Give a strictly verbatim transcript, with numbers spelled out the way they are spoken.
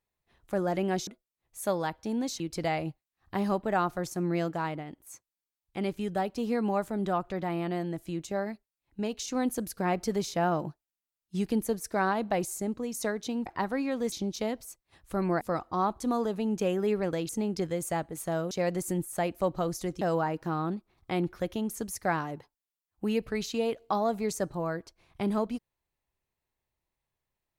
for letting us selecting the shoe today. I hope it offers some real guidance. And if you'd like to hear more from Doctor Diana in the future, make sure and subscribe to the show. You can subscribe by simply searching wherever your relationships for more for optimal living daily listening to this episode. Share this insightful post with your icon and clicking subscribe. We appreciate all of your support and hope you